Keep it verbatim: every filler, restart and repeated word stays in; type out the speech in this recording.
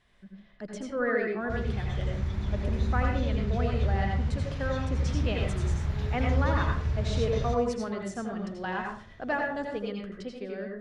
a temporary army captain, a confiding and buoyant lad who took Carol to tea dances and laughed as she had always wanted someone to laugh about nothing in particular.